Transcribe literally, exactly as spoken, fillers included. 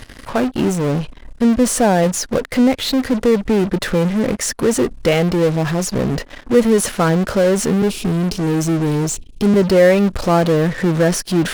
quite easily. And besides, what connection could there be between her exquisite dandy of a husband, with his fine clothes and machined lazy ways, and the daring plodder who rescued